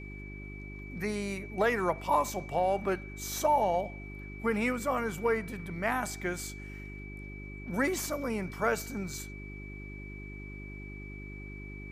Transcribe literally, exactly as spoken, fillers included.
the later Apostle Paul, but Saul, when he was on his way to Damascus, recently in Preston's